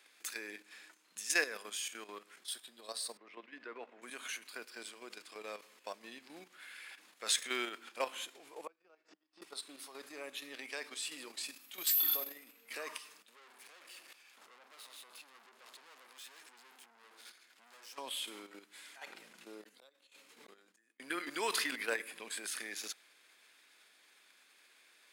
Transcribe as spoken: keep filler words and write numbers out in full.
très disert sur ce qui nous rassemble aujourd'hui. D'abord, pour vous dire que je suis très très heureux d'être là parmi vous, parce que, alors, on va dire activité, parce qu'il faudrait dire ingénierie grecque aussi, donc si tout ce qui est en grec doit être grec, on ne va pas s'en sortir dans le département, on va considérer que vous êtes une, une agence euh, de grec, une, une autre île grecque, donc ce serait... Ce serait